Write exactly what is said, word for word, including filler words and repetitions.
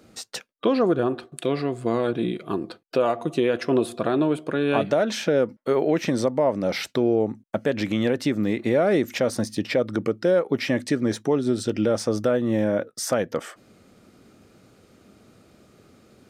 Тоже вариант, тоже вариант. Так, окей, а что у нас вторая новость про эй ай? А дальше очень забавно, что, опять же, генеративный эй ай, в частности, чат джи пи ти, очень активно используется для создания сайтов.